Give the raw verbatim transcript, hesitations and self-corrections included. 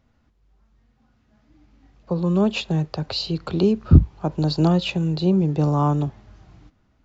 полуночное такси клип однозначен диме билану